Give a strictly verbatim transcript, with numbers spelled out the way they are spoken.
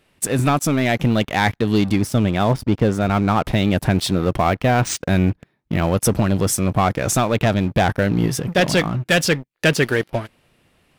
it's not something I can like actively do something else, because then I'm not paying attention to the podcast, and you know, what's the point of listening to the podcast? It's not like having background music. That's a on. that's a that's a great point.